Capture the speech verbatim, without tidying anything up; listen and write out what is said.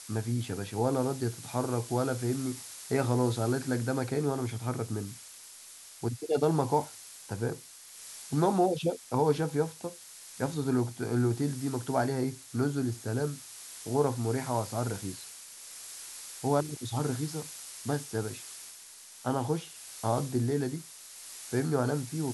ما فيش يا باشا، ولا راضية تتحرك ولا فاهمني. هي خلاص قالت لك ده مكاني وانا مش هتحرك منه، والدنيا ضلمه كحل. انت فاهم. المهم هو شاف هو شاف يافطه. يافطه الأوكت- الاوتيل دي مكتوب عليها ايه؟ نزل السلام، غرف مريحه واسعار رخيصه. هو قال لك اسعار رخيصه، بس يا باشا انا اخش اقضي الليله دي فاهمني وانام فيه.